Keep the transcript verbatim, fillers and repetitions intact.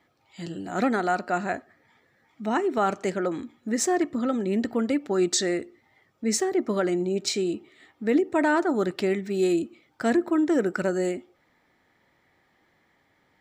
எல்லாரும் நல்லா இருக்காக. வாய் வார்த்தைகளும் விசாரிப்புகளும் நீண்டு கொண்டே போயிற்று. விசாரிப்புகளின் நீட்சி வெளிப்படாத ஒரு கேள்வியை கருக்கொண்டு இருக்கிறது.